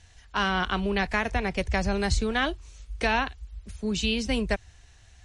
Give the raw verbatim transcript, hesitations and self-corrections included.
eh, amb una carta, en aquest cas al Nacional, que fugís d'inter...